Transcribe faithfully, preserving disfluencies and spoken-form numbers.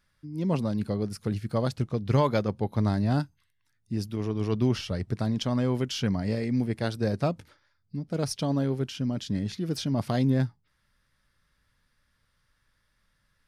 nie można nikogo dyskwalifikować, tylko droga do pokonania jest dużo, dużo dłuższa i pytanie, czy ona ją wytrzyma. Ja jej mówię każdy etap, no teraz czy ona ją wytrzyma, czy nie. Jeśli wytrzyma, fajnie.